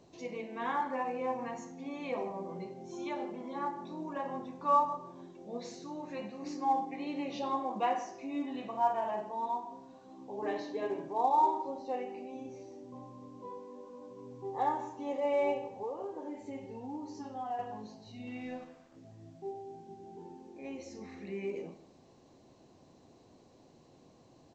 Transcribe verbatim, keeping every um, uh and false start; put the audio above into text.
Les mains derrière, on inspire, on étire bien tout l'avant du corps, on souffle et doucement on plie les jambes, on bascule les bras vers l'avant, on relâche bien le ventre sur les cuisses. Inspirez, redressez doucement la posture et soufflez.